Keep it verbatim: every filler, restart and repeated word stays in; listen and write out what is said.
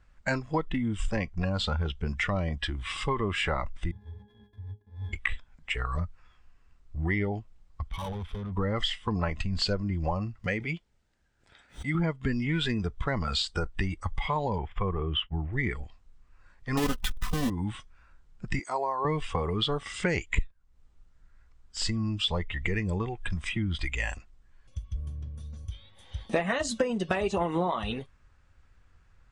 And what do you think NASA has been trying to Photoshop the Jera? Real Apollo photographs from nineteen seventy-one, maybe? You have been using the premise that the Apollo photos were real in order to prove that the L R O photos are fake. It seems like you're getting a little confused again. There has been debate online